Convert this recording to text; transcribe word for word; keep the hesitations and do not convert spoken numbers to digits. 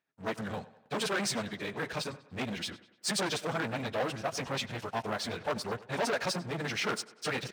right from your home. Don't just wear any suit on your big day, wear a custom made-to-measure suit. Suits are just four hundred ninety-nine dollars, which is about the same price you pay for off-the-rack suit at a department store. And they've also got custom made-to-measure shirts starting at just